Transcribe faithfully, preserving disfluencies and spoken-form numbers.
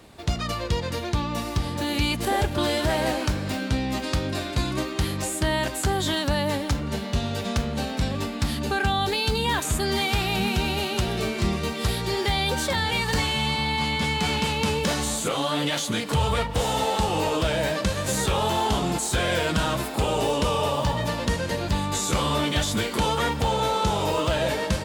Вітер пливе, серце живе, промінь ясний, день чарівний. Соняшникове поле, сонце навколо, соняшникове поле.